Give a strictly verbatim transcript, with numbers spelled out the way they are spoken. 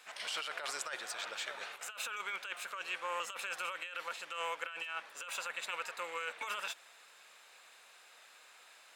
Myślę, że każdy znajdzie coś dla siebie. Zawsze lubimy tutaj przychodzić, bo zawsze jest dużo gier właśnie do grania, zawsze są jakieś nowe tytuły. Można też